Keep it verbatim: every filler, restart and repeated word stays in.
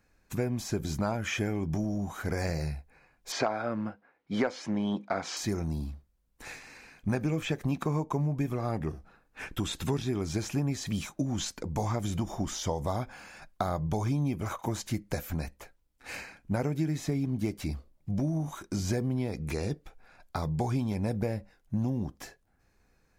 tvem se vznášel Bůh Ré, sám, jasný a silný. Nebylo však nikoho, komu by vládl. Tu stvořil ze sliny svých úst boha vzduchu Sova a bohyni vlhkosti Tefnet. Narodili se jim děti, bůh země Geb a bohyně nebe Nút.